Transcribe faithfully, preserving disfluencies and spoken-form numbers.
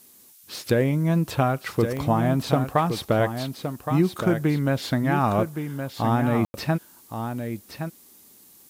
Staying in touch with Staying clients, touch and, prospects, clients and prospects, you could be missing out be missing on, out a ten, on a ten